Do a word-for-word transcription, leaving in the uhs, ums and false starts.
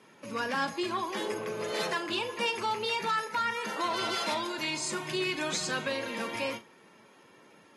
Al avión, también tengo miedo al barco, por eso quiero saber lo que...